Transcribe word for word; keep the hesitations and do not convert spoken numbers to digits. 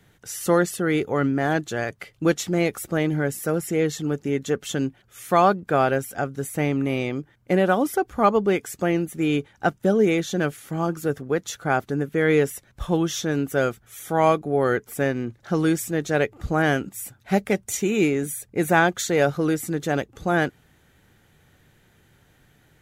sorcery or magic, which may explain her association with the Egyptian frog goddess of the same name. And it also probably explains the affiliation of frogs with witchcraft and the various potions of frogworts and hallucinogenic plants. Hecate's is actually a hallucinogenic plant.